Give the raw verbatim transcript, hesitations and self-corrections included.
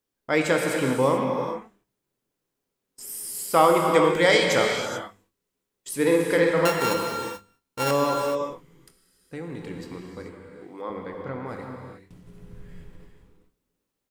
Aici să schimbăm. Sau ne putem opri aici. Și să vedem care e treaba acolo. Uh, dar unde trebuie să mă duc? Mamă, dar e prea mare.